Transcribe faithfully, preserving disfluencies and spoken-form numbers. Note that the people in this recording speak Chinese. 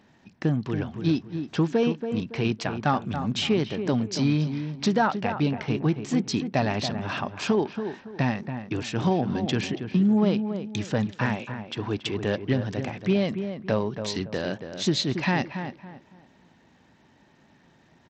更不容易，除非你可以找到明确的动机，知道改变可以为自己带来什么好处。但有时候我们就是因为一份爱，就会觉得任何的改变都值得试试看。